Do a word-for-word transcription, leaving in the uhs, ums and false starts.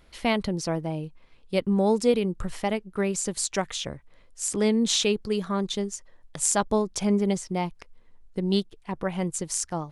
Phantoms are they, yet molded in prophetic grace of structure, slim, shapely haunches, a supple, tendinous neck, the meek, apprehensive skull.